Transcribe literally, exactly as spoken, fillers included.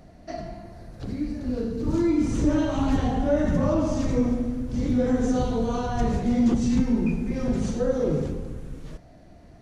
Using the three step on that third post to keep herself alive into feeling swirly.